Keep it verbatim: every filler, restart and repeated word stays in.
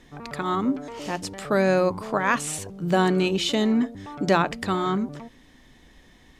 com. That's procrastination dot com.